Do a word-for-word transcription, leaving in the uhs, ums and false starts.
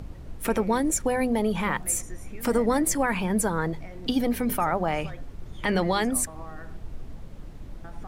For the ones wearing many hats, for the ones who are hands-on, even from far away, and the ones